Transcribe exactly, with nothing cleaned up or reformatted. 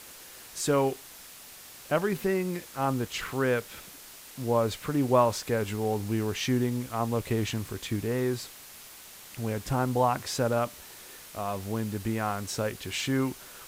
So everything on the trip was pretty well scheduled. We were shooting on location for two days. We had time blocks set up of when to be on site to shoot.